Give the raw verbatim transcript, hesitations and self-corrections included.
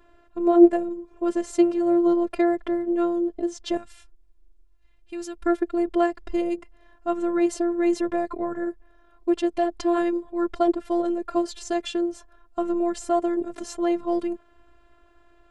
Among them was a singular little character known as Jeff. He was a perfectly black pig of the racer razorback order, which at that time were plentiful in the coast sections of the more southern of the slaveholding